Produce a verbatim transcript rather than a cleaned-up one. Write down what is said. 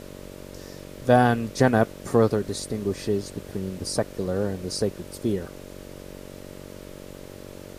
Van Gennep further distinguishes between the secular and the sacred sphere.